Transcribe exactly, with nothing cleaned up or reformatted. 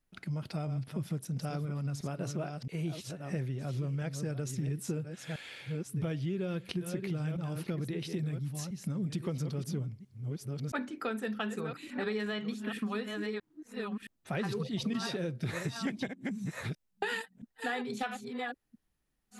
gemacht haben vor vierzehn Tagen oder wann das war, das war echt heavy. Also man merkt ja, dass die Hitze bei jeder klitzekleinen Aufgabe die echte Energie zieht, ne? Und die Konzentration. Und die Konzentration. Aber ihr seid nicht geschmolzen. Weiß ich nicht, ich nicht. Nein, ich habe es Ihnen ja